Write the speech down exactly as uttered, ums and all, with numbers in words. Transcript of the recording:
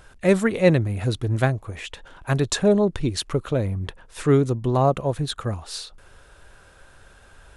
Every enemy has been vanquished, and eternal peace proclaimed through the blood of his cross.